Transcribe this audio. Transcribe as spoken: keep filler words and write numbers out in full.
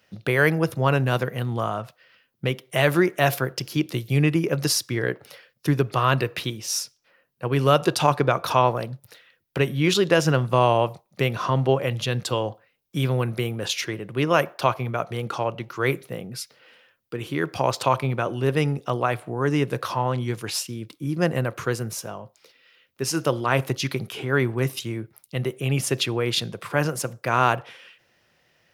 bearing with one another in love, make every effort to keep the unity of the Spirit through the bond of peace. Now, we love to talk about calling, but it usually doesn't involve being humble and gentle even when being mistreated. We like talking about being called to great things, but here Paul's talking about living a life worthy of the calling you have received, even in a prison cell. This is the life that you can carry with you into any situation, the presence of God